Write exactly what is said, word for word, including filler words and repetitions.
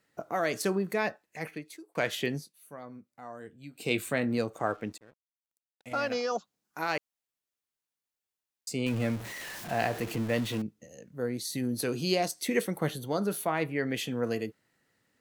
All right, so we've got actually two questions from our U K friend Neil Carpenter. And Hi, Neil. I seeing him uh, at the convention uh, very soon. So he asked two different questions. One's a five-year mission related.